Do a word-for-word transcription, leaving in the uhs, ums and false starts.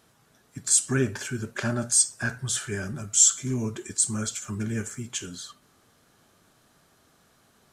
It spread through the planet's atmosphere and obscured its most familiar features.